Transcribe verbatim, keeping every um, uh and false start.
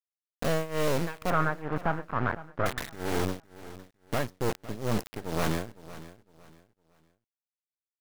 na koronawirusa wykonać. Tak. Państwo przywołam skrzyżowanie.